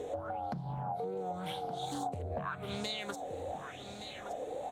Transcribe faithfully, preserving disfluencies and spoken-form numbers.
I remember.